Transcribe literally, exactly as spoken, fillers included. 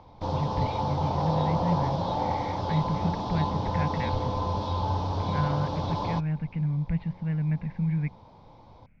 že přijde, že to nedají ven. A je to fakt poetická krása. A i tak jo, já taky nemám úplně časový limit, tak se můžu vy...